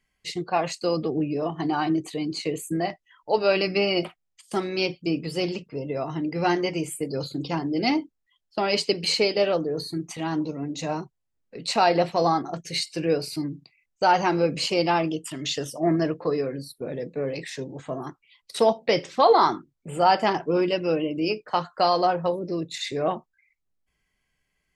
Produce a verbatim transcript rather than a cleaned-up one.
Arkadaşım karşıda o da uyuyor. Hani aynı tren içerisinde. O böyle bir samimiyet, bir güzellik veriyor. Hani güvende de hissediyorsun kendini. Sonra işte bir şeyler alıyorsun tren durunca. Çayla falan atıştırıyorsun. Zaten böyle bir şeyler getirmişiz. Onları koyuyoruz böyle börek şu bu falan. Sohbet falan zaten öyle böyle değil. Kahkahalar havada uçuşuyor.